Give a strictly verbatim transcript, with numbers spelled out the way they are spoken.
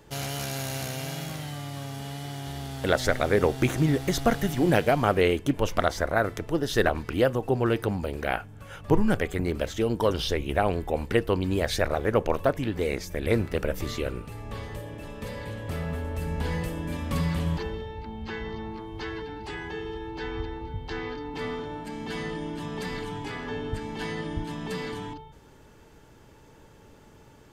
El aserradero Pigmill es parte de una gama de equipos para serrar que puede ser ampliado como le convenga. Por una pequeña inversión conseguirá un completo mini aserradero portátil de excelente precisión.